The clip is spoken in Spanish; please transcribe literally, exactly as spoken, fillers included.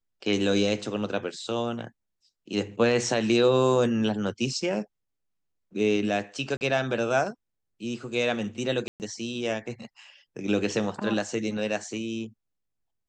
que lo había hecho con otra persona. Y después salió en las noticias eh, la chica que era en verdad y dijo que era mentira lo que decía, que lo que se mostró en Ah, la serie no era así.